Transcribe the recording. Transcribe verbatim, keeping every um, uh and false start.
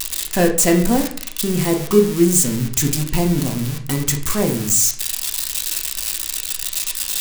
Her temper he had good reason to depend on and to praise.